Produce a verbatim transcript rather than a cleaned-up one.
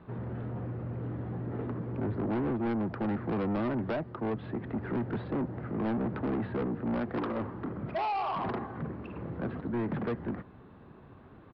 There's the wheels, level twenty-four to nine, back chord sixty-three percent, for level twenty-seven for McEnroe. Oh! That's to be expected.